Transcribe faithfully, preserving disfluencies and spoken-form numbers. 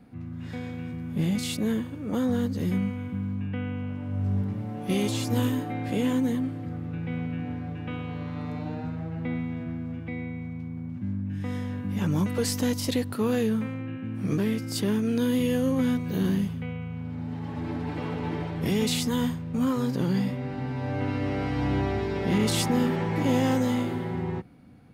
Вечно молодым, вечно пьяным. Я мог бы стать рекою, быть темною водой. Вечно молодой, вечно пьяный.